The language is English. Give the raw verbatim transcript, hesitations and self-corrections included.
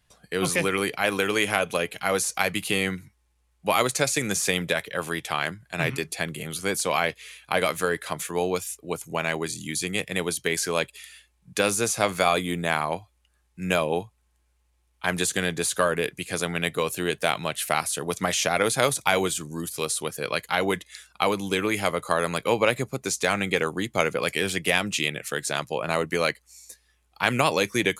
It was okay. literally, I literally had like, I was, I became, well, I was testing the same deck every time and mm-hmm. I did ten games with it. So I, I got very comfortable with, with when I was using it. And it was basically like, does this have value now? No. I'm just going to discard it because I'm going to go through it that much faster. With my Shadows House, I was ruthless with it. Like I would, I would literally have a card. I'm like, oh, but I could put this down and get a reap out of it. Like there's a Gamgee in it, for example. And I would be like, I'm not likely to